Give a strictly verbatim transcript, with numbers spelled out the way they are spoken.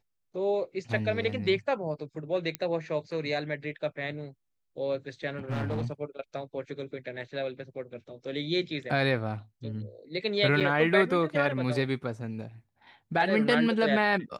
तो इस हाँ चक्कर में, जी, हाँ लेकिन जी। देखता बहुत हूँ, फुटबॉल देखता बहुत शौक से, और रियल मैड्रिड का फैन हूँ। और क्रिस्टियानो हाँ रोनाल्डो को हाँ। सपोर्ट करता हूँ, पोर्चुगल को इंटरनेशनल लेवल पे सपोर्ट करता हूँ, तो ये चीज़ है। अरे वाह। हम्म। तो लेकिन ये है कि, तुम रोनाल्डो तो बैडमिंटन के बारे खैर में मुझे बताओ। भी पसंद है। अरे बैडमिंटन रोनाल्डो तो मतलब यार, मैं